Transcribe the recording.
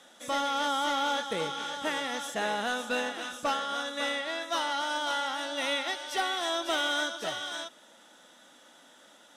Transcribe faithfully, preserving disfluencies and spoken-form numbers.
पाते हैं सब पाने वाले चमक